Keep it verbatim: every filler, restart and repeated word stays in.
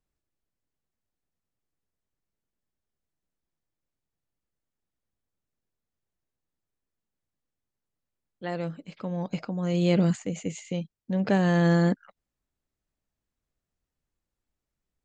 Claro, es como, es como de hierba, sí, sí, sí, sí. Nunca,